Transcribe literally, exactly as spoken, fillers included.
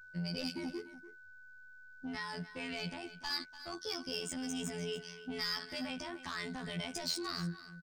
मेरे नाक पे बैठा है कान। ओके ओके समझ गई समझ गई, नाक पे बैठा और कान पकड़ रहा है चश्मा।